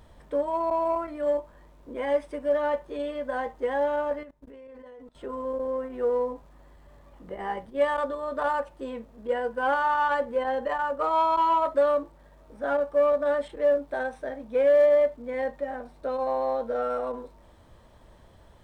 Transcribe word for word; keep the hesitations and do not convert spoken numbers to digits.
тою, не сгратила терпеленчую. Бегеду да к тебе, гадя бегодом, закона święta sergietnie piastodom.